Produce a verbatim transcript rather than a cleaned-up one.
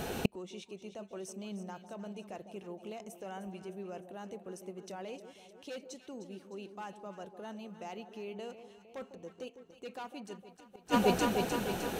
कोशिश की तो पुलिस ने नाकाबंदी करके रोक लिया। इस दौरान बीजेपी वर्करां ते पुलिस के विचाले खिच-धू भी हुई। भाजपा वर्करां ने बैरीकेड पुट दिते ते काफी